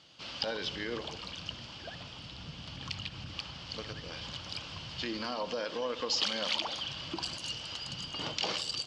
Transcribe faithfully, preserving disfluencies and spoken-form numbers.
That is beautiful. Look at that. Gee, nailed that right across the mouth.